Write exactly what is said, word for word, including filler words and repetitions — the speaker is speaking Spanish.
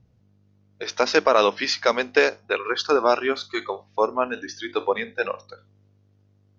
Está separado físicamente del resto de barrios que conforman el distrito Poniente Norte.